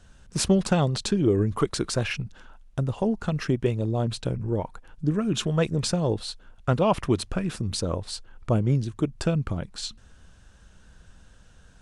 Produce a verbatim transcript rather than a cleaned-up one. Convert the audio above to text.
The small towns too are in quick succession, and the whole country being a limestone rock, the roads will make themselves, and afterwards pay for themselves, by means of good turnpikes.